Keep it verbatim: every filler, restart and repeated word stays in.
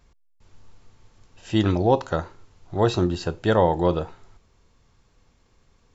фильм лодка восемьдесят первого года